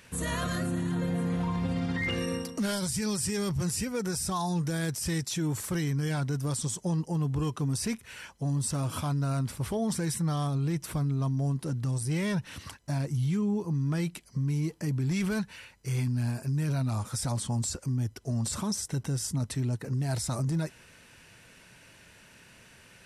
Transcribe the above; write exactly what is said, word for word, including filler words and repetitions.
honderd sewe punt sewe, the sound that set you free. Nou ja, dit was ons on, ononderbroken muziek. Ons uh, gaan uh, vervolgens luister na een lied van Lamont Dozier, uh, You Make Me a Believer, en uh, net daarna gesels ons met ons gast. Dit is natuurlijk Nersa Andina.